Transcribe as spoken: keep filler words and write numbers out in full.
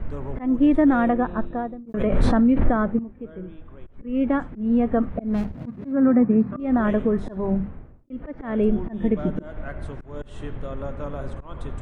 സംഗീത നാടക അക്കാദമിയുടെ സംയുക്താഭിമുഖ്യത്തിൽ ക്രീഡ നീയകം എന്ന കുട്ടികളുടെ ദേശീയ നാടകോത്സവവും ശില്പശാലയും സംഘടിപ്പിച്ചു.